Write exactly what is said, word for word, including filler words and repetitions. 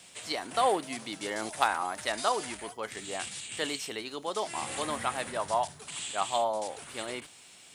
捡道具比别人快啊，捡道具不拖时间。这里起了一个波动啊，波动伤害比较高，然后平 A P。